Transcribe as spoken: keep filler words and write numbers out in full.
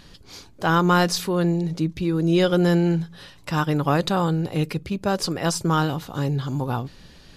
Damals fuhren die Pionierinnen Karin Reuter und Elke Pieper zum ersten Mal auf einen Hamburger